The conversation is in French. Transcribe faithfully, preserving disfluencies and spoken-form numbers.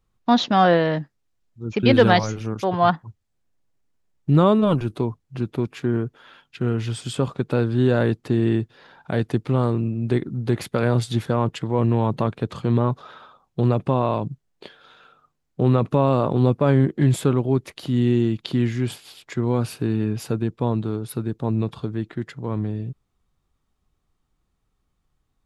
Franchement, euh, De c'est bien plaisir, dommage ouais, je, je pour te moi. comprends. Non, non, du tout, du tout. Tu, je, je suis sûr que ta vie a été, a été plein d'e- d'expériences différentes. Tu vois, nous, en tant qu'êtres humains, on n'a pas, on n'a pas, on n'a pas une, une seule route qui est, qui est juste. Tu vois, c'est, ça dépend de, ça dépend de notre vécu, tu vois, mais